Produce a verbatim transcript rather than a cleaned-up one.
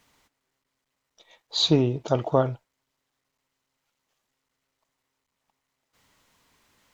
Sí, tal cual.